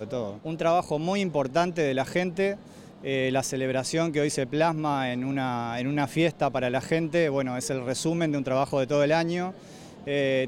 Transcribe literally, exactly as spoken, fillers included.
Todo. Un trabajo muy importante de la gente, eh, la celebración que hoy se plasma en una, en una fiesta para la gente, bueno, es el resumen de un trabajo de todo el año. Eh,